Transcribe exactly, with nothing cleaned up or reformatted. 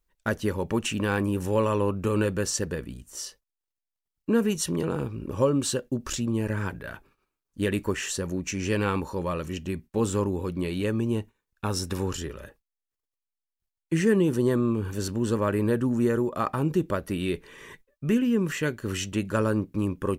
ať jeho počínání volalo do nebe sebevíc. Navíc měla Holmese upřímně ráda, jelikož se vůči ženám choval vždy pozoruhodně jemně a zdvořile. Ženy v něm vzbuzovaly nedůvěru a antipatii, byl jim však vždy galantním protivníkem.